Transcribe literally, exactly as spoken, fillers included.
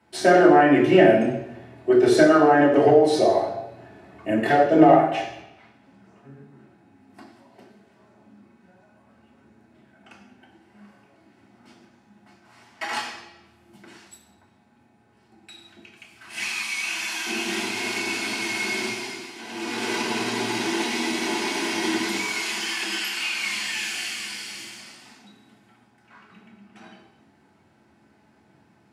Center line again with the center line of the hole saw and cut the notch.